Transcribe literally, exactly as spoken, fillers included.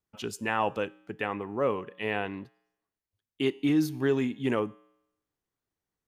just now, but but down the road. And it is really, you know,